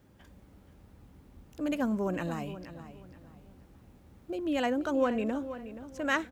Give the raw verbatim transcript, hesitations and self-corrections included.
ไม่ได้กังวลอะไรไม่มีอะไรต้องกังวลนี่เนาะใช่ไหม